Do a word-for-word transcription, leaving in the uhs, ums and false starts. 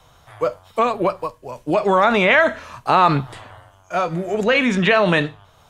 What, uh, what, what, what, we're on the air? Um, uh, ladies and gentlemen,